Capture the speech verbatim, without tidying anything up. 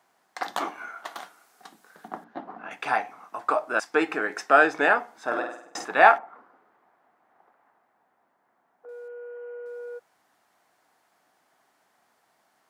Okay, I've got the speaker exposed now, so let's test it out.